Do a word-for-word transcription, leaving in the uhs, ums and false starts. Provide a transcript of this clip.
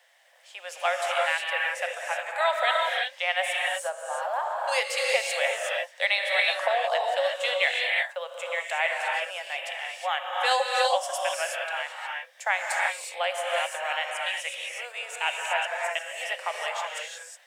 He was largely inactive except for having a girlfriend, Janice Zavala, who he had two kids with. Their names were Nicole and Philip Junior Philip Junior died of leukemia in nineteen ninety-one. Phil also spent most of the time trying to license out the Ronettes' music, movies, advertisements, and music compilations